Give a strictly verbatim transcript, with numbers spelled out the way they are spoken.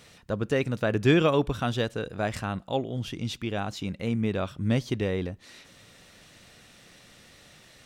Dat betekent dat wij de deuren open gaan zetten. Wij gaan al onze inspiratie in één middag met je delen.